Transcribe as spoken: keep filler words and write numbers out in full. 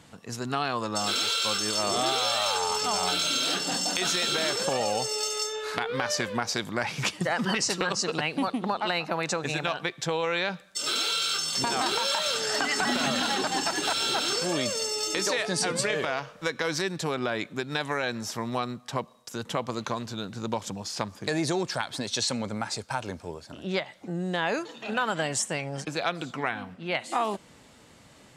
Is the Nile the largest body? Oh. Ah. Is it therefore that massive, massive lake? That massive, massive lake. What, what lake are we talking about? Is it about? Not Victoria? No. Is it a river that goes into a lake that never ends from one top, the top of the continent to the bottom, or something? Are these all traps and it's just someone with a massive paddling pool or something? Yeah, no, none of those things. Is it underground? Yes. Oh.